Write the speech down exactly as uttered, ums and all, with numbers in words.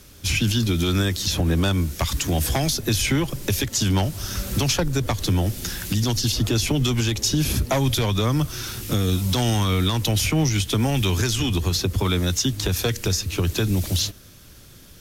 Suivi de données qui sont les mêmes partout en France et sur, effectivement, dans chaque département, l'identification d'objectifs à hauteur d'homme euh, dans euh, l'intention justement de résoudre ces problématiques qui affectent la sécurité de nos concitoyens.